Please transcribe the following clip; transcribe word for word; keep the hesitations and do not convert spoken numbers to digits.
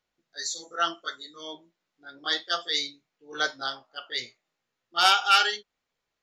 ay sobrang pag-inom ng may caffeine tulad ng kape. Maaaring